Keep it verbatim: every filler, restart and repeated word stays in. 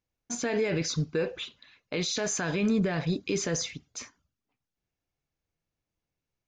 Installée avec son peuple, elle chassa Rénidari et sa suite.